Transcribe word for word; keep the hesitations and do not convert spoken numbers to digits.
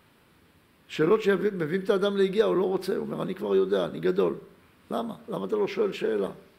שאלות שמביאים את האדם להגיע, הוא לא רוצה, הוא אומר, אני כבר יודע, אני גדול. למה? למה אתה לא שואל שאלה?